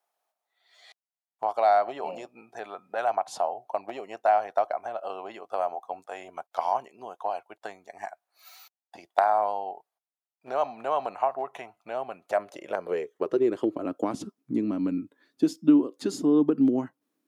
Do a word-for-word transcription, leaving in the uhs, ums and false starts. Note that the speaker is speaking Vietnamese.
Hoặc là ví dụ như thì đấy là mặt xấu. Còn ví dụ như tao thì tao cảm thấy là ừ ví dụ tao vào một công ty mà có những người có marketing chẳng hạn, thì tao nếu mà nếu mà mình hardworking, nếu mà mình chăm chỉ làm việc, và tất nhiên là không phải là quá sức, nhưng mà mình just do just a little bit more,